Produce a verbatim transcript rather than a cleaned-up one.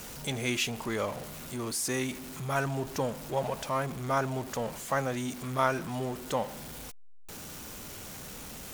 In Haitian Creole, you will say mal mouton. One more time, mal mouton. Finally, mal mouton.